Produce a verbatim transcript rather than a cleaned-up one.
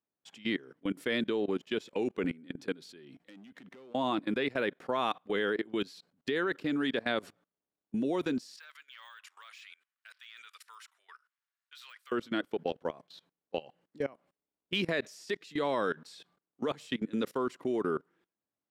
year when FanDuel was just opening in Tennessee, and you could go on, and they had a prop where it was Derrick Henry to have more than seven yards rushing at the end of the first quarter. This is like Thursday Night Football props, Paul. Yeah. He had six yards rushing in the first quarter,